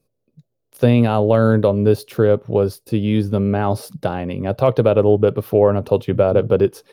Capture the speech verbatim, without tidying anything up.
thing I learned on this trip was to use the mouse dining. I talked about it a little bit before and I told you about it, but it's